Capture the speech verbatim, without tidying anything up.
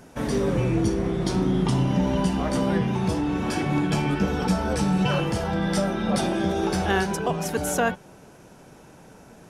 And Oxford Circus.